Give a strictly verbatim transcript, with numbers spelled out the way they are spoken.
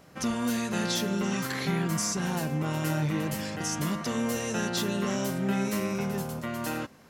The way that you look inside my head, it's not the way that you love me.